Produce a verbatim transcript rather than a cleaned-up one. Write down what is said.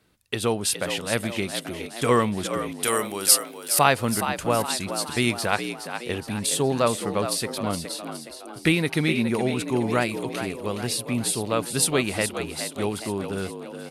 is always special. Every gig's great. Durham was great. Durham was five hundred twelve seats to be exact. It had been sold out for about six months. Being a comedian, you always go, right, okay, well, this has been sold out. This is where your head goes. You always go, the